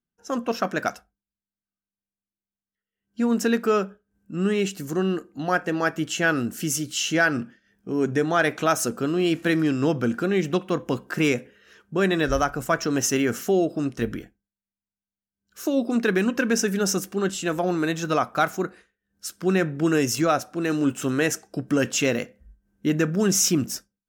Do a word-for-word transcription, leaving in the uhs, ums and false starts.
S-a întors și a plecat. Eu înțeleg că nu ești vreun matematician, fizician de mare clasă, că nu iei premiul Nobel, că nu ești doctor pe creier. Băi nene, dar dacă faci o meserie, fă-o cum trebuie. Fă-o cum trebuie. Nu trebuie să vină să-ți spună cineva, un manager de la Carrefour, spune bună ziua, spune mulțumesc cu plăcere. E de bun simț.